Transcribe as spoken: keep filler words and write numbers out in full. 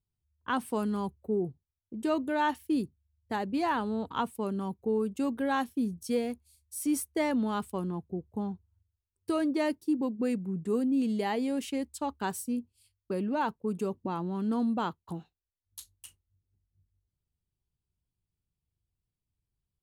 Afọ̀nàkò Geography, tàbí àwọn afọ̀nàkò geography, jẹ́ sístẹ́ẹ̀mù afọ̀nàkò kan tó ń jẹ́ kí gbogbo ibùdó ní ilẹ̀ ayé ó ṣeé tọ́ka sí pẹ̀lú àkójọpọ̀ àwọn nọ́mbà kan.